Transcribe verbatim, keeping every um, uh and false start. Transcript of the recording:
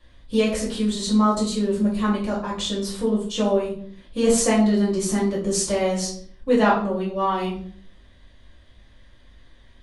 He executed a multitude of mechanical actions full of joy. He ascended and descended the stairs without knowing why.